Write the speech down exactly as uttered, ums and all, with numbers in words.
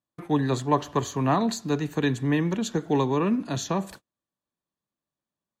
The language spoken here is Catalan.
Recull els blogs personals de diferents membres que col·laboren a Softcatalà.